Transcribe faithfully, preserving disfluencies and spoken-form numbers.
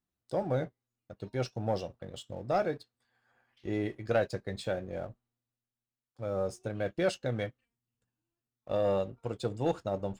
то мы эту пешку можем, конечно, ударить и играть окончание э, с тремя пешками э, против двух на одном